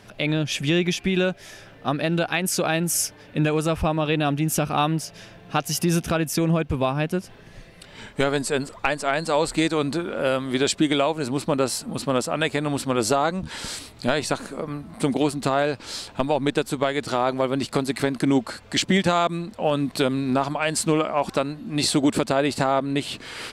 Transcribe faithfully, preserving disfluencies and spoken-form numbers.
Enge, schwierige Spiele. Am Ende eins zu eins in der Ursa Farm Arena am Dienstagabend. Hat sich diese Tradition heute bewahrheitet? Ja, wenn es eins eins ausgeht und ähm, wie das Spiel gelaufen ist, muss man das, muss man das anerkennen und muss man das sagen. Ja, ich sag, ähm, zum großen Teil haben wir auch mit dazu beigetragen, weil wir nicht konsequent genug gespielt haben und ähm, nach dem eins null auch dann nicht so gut verteidigt haben, nicht